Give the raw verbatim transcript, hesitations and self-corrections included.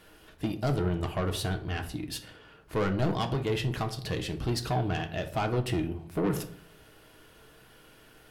the other in the heart of Saint Matthews. For a no-obligation consultation, please call Matt at five oh two, four